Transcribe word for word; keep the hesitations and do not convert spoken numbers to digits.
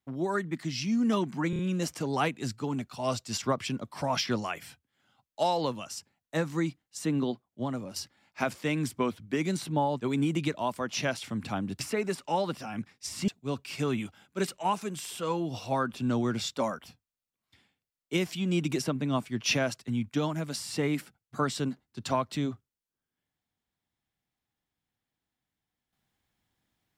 worried because you know bringing this to light is going to cause disruption across your life. All of us, every single one of us, have things both big and small that we need to get off our chest from time to time. I say this all the time, secrets will kill you, but it's often so hard to know where to start. If you need to get something off your chest and you don't have a safe person to talk to,